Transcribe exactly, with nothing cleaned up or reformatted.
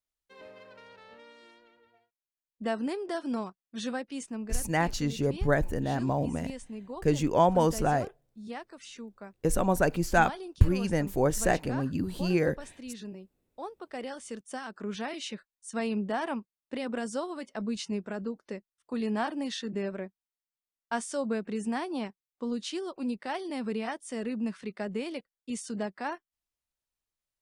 snatches your breath in that moment, because you almost like, it's almost like you stop breathing for a second when you hear. Он покорял сердца окружающих своим даром преобразовывать обычные продукты в кулинарные шедевры. Особое признание получила уникальная вариация рыбных фрикаделек из судака